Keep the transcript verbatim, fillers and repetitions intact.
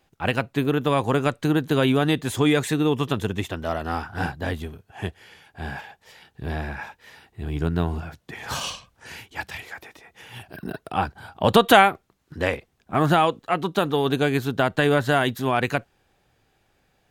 あれ買ってくれとかこれ買ってくれとか言わねえって、そういう約束でお父さん連れてきたんだからな。ああ大丈夫。ああああでもいろんなものがあって、はあ、屋台が出て、あ、お父っつぁんで、あのさ、お父っつぁんとお出かけするとあたいはさ、いつもあれ買って